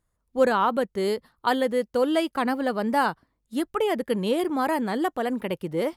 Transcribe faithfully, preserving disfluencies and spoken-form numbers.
ஒரு ஆபத்து அல்லது தொல்லை கனவுல வந்தா எப்படி அதுக்கு நேர்மாறா நல்ல பலன் கிடைக்குது?